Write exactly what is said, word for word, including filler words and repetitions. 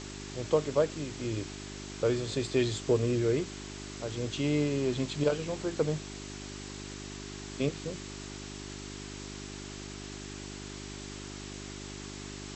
Um toque vai que, que talvez você esteja disponível aí. A gente, a gente viaja junto aí também. Sim, sim.